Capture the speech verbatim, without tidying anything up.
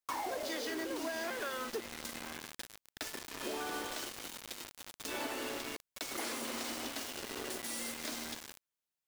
Magician in the world!